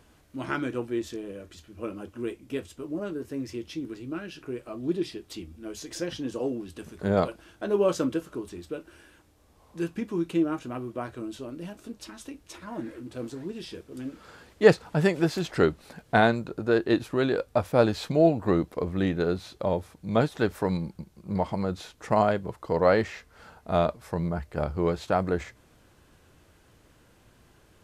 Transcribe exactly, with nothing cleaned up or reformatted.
Muhammad obviously a piece of people had great gifts, but one of the things he achieved was he managed to create a leadership team. Now succession is always difficult, yeah. but, and there were some difficulties, but the people who came after him, Abu Bakr and so on, they had fantastic talent in terms of leadership. I mean, yes, I think this is true, and that it's really a fairly small group of leaders, of mostly from Muhammad's tribe of Quraysh, uh, from Mecca, who establish